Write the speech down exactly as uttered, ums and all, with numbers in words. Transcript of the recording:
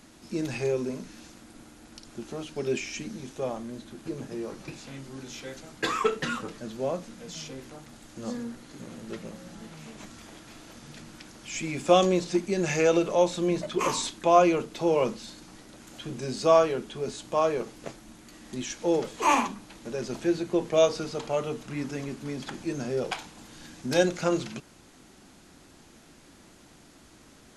inhaling. The first word is she'ifa, means to inhale. Same root as shefa? As what? As shefa? No. Mm. no she'ifa means to inhale. It also means to aspire towards, to desire, to aspire. Lish'of. But as a physical process, a part of breathing, it means to inhale. Then comes